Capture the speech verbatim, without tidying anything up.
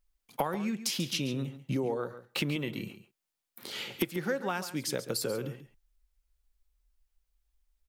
Are you teaching your community? If you heard last week's episode,